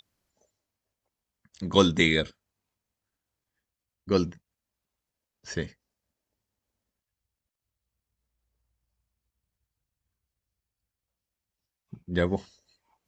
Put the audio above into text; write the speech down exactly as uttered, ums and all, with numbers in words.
Gold Digger. Gold. Sí. Ya, pues.